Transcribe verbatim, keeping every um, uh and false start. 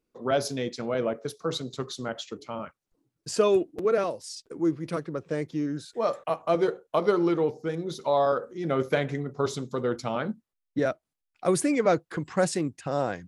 resonates in a way like this person took some extra time. So what else? We, we talked about thank yous. Well, uh, other other little things are, you know, thanking the person for their time. Yeah. I was thinking about compressing time.